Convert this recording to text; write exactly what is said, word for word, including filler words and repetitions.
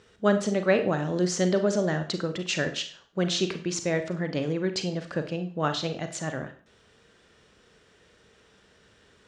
Once in a great while, Lucinda was allowed to go to church when she could be spared from her daily routine of cooking, washing, et cetera.